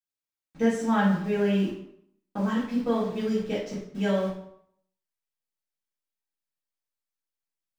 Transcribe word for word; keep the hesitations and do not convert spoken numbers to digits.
this one really, a lot of people really get to feel